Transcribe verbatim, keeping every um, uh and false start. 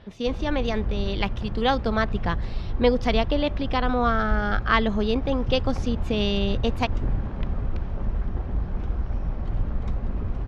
Ciencia mediante la escritura automática. Me gustaría que le explicáramos a, a los oyentes en qué consiste esta